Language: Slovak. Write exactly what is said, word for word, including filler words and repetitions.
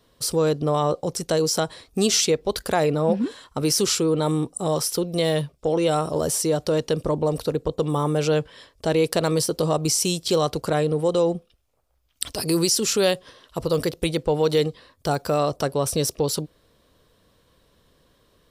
svoje dno a ocitajú sa nižšie pod krajinou mm-hmm. a vysušujú nám studne, polia, lesy a to je ten problém, ktorý potom máme, že tá rieka namiesto toho, aby sítila tú krajinu vodou, tak ju vysušuje a potom keď príde povodeň, tak, tak vlastne spôsob